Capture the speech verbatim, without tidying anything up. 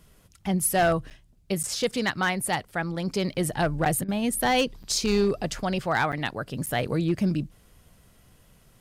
And so it's shifting that mindset from LinkedIn is a resume site to a twenty-four hour networking site where you can be